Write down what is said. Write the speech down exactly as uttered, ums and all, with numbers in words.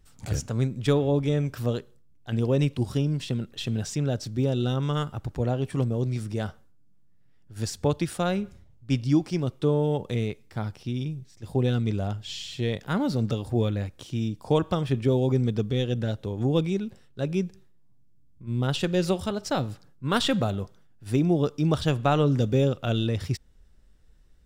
אז תמיד, ג'ו רוגן כבר, אני רואה ניתוחים שמנסים להצביע למה הפופולריות שלו מאוד נפגעה. וספוטיפיי, בדיוק עם אותו קאקי, סליחו לי על המילה, שאמזון דרכו עליה, כי כל פעם שג'ו רוגן מדבר את דעתו, והוא רגיל להגיד, מה שבאזור חלציו, מה שבא לו. ואם הוא, אם עכשיו בא לו לדבר על חיסון,